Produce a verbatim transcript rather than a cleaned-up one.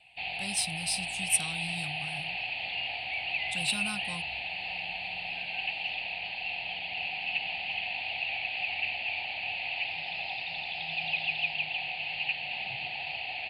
悲情的戏剧早已演完，转向那光。